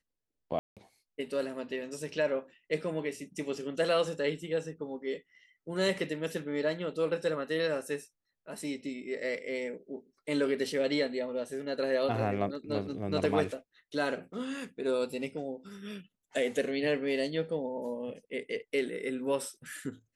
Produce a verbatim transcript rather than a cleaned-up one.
Wow. En todas las materias. Entonces, claro, es como que si, tipo, si juntás las dos estadísticas, es como que una vez que terminas el primer año, todo el resto de las materias las haces así, ti- eh, eh, u- en lo que te llevarían, digamos, lo haces una tras de la otra, Ajá, tipo, lo, no, no, lo- no, lo no te normal. cuesta, claro, pero tenés como, eh, terminar el primer año es como eh, eh, el, el boss.